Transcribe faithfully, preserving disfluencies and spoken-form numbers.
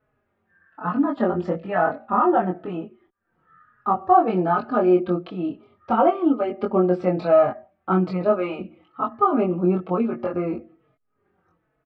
அருணாச்சலம் செட்டியார் ஆள் அனுப்பி அப்பாவின் நாற்காலியை தூக்கி தலையில் வைத்து கொண்டு சென்ற அன்றிரவே அப்பாவின் உயிர் போய்விட்டது.